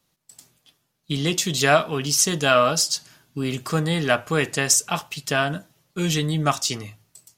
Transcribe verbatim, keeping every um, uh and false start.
Il étudia au lycée d'Aoste où il connaît la poétesse arpitane Eugénie Martinet.